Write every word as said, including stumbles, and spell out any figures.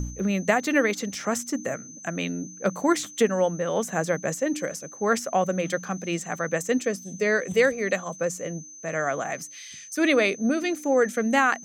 I mean, that generation trusted them. I mean, of course, General Mills has our best interests. Of course, all the major companies have our best interests. They're they're here to help us and better our lives. So anyway, moving forward from that,